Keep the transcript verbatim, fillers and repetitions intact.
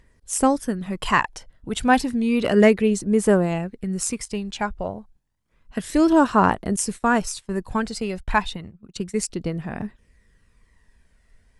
Sultan, her cat, which might have mewed Allegri's Miserere in the Sixtine Chapel, had filled her heart and sufficed for the quantity of passion which existed in her.